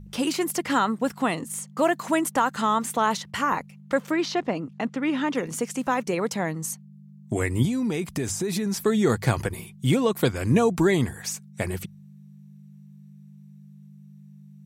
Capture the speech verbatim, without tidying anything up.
Vacations to come with Quince. Go to quince.com slash pack for free shipping and three sixty-five day returns. When you make decisions for your company, you look for the no-brainers. And if